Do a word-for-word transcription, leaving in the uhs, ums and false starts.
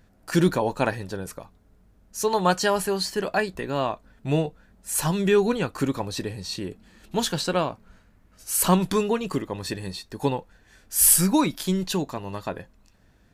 来るか分からへんじゃないですか。その待ち合わせをしてる相手がもうさんびょうごには来るかもしれへんし、もしかしたらさんぷんごに来るかもしれへんしって、このすごい緊張感の中で